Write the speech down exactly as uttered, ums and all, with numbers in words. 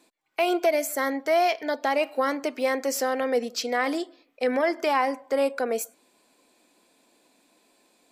È interessante notare quante piante sono medicinali e molte altre commestibili.